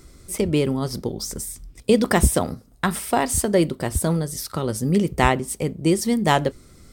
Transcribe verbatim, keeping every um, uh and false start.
receberam as bolsas. Educação. A farsa da educação nas escolas militares é desvendada